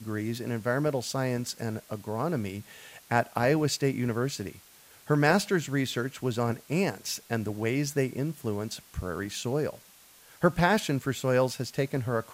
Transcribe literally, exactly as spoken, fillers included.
degrees in environmental science and agronomy at Iowa State University. Her master's research was on ants and the ways they influence prairie soil. Her passion for soils has taken her across